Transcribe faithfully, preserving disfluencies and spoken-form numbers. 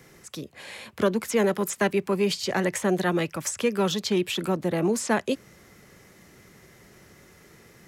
Produkcja na podstawie powieści Aleksandra Majkowskiego, Życie i przygody Remusa i